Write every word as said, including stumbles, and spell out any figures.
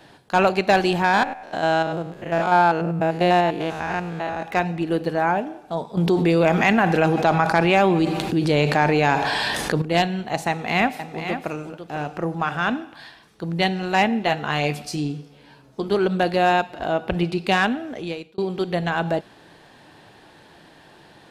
Kalau kita lihat beberapa uh, lembaga yang mendapatkan bilateral uh, untuk B U M N adalah Hutama Karya, Wijaya Karya, kemudian S M F untuk per, uh, perumahan, kemudian Land dan A F G. Untuk lembaga uh, pendidikan yaitu untuk dana abadi.